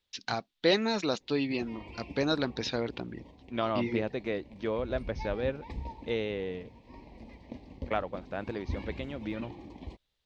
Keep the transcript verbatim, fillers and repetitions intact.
Apenas la estoy viendo, apenas la empecé a ver también. No, no, Y fíjate que yo la empecé a ver, eh, claro, cuando estaba en televisión pequeño, vi unos